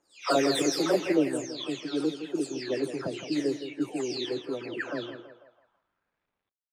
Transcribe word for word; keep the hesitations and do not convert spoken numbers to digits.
Para las personas chilenas, consiguió los títulos mundiales infantiles y juveniles sudamericanos.